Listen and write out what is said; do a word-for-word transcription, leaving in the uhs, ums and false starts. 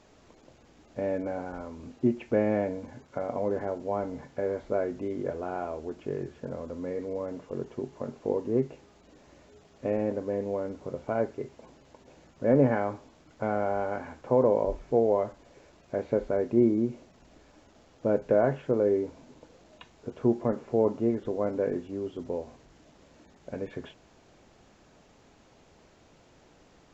and um, each band uh, only have one S S I D allowed, which is, you know, the main one for the two point four gig and the main one for the five gig. But anyhow, uh, total of four S S I D, but uh, actually the two point four gig is the one that is usable, and it's